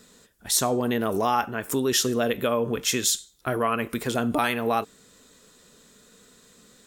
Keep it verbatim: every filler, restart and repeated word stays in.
I saw one in a lot and I foolishly let it go, which is ironic because I'm buying a lot.